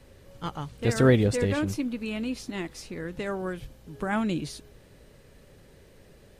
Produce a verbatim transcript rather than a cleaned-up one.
Uh-uh. Just there, a radio there station. There don't seem to be any snacks here. There were brownies